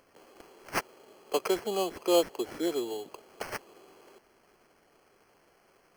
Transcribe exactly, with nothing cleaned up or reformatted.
покажи нам сказку серый волк.